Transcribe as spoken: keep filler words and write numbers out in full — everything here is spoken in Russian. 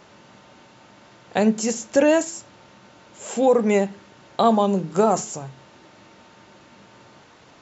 антистресс в форме аман гаса